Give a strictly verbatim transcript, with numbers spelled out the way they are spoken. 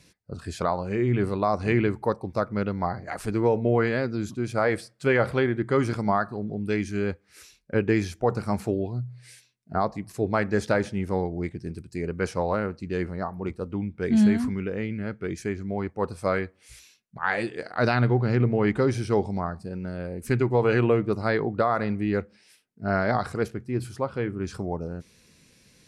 had gisteravond heel even laat, heel even kort contact met hem. Maar ja, ik vind het wel mooi. Hè? Dus, dus hij heeft twee jaar geleden de keuze gemaakt om, om deze, uh, deze sport te gaan volgen. En had hij volgens mij destijds in ieder geval, hoe ik het interpreteerde, best wel hè, het idee van, ja, moet ik dat doen? P S V, mm-hmm. Formule één, hè? P S V is een mooie portefeuille. Maar uiteindelijk ook een hele mooie keuze zo gemaakt. En uh, ik vind het ook wel weer heel leuk dat hij ook daarin weer uh, ja, gerespecteerd verslaggever is geworden.